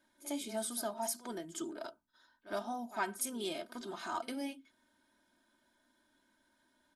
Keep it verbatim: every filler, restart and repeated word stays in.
在学校宿舍的话是不能住的，然后环境也不怎么好，因为